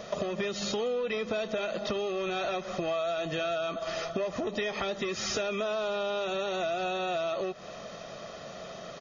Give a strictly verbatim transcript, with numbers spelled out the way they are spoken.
في الصور فتأتون أفواجا وفتحت السماء